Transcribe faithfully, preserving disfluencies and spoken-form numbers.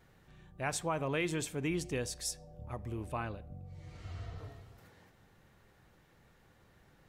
That's why the lasers for these discs are blue-violet.